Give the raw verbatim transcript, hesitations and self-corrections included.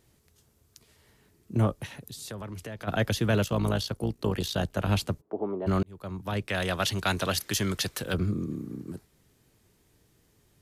No se on varmasti aika, aika syvällä suomalaisessa kulttuurissa, että rahasta puhuminen on hiukan vaikeaa ja varsinkaan tällaiset kysymykset äm,